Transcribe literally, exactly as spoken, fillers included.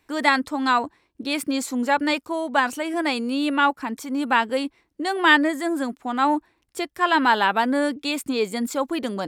गोदान थंआव गेसनि सुंजाबनायखौ बारस्लायहोनायनि मावखान्थिनि बागै नों मानो जोंजों फ'नआव चेक खालामालाबानो गेसनि एजेन्सिनाव फैदोंमोन?